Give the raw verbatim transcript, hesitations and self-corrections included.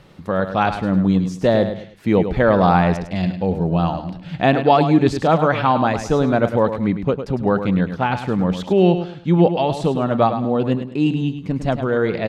For our classroom, we instead feel paralyzed and overwhelmed. And while you discover how my silly metaphor can be put to work in your classroom or school, you will also learn about more than eighty contemporary